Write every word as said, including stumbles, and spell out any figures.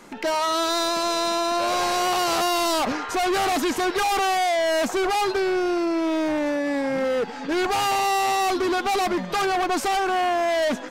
Señoras y señores, Evaldi, Evaldi le da la victoria a Buenos Aires.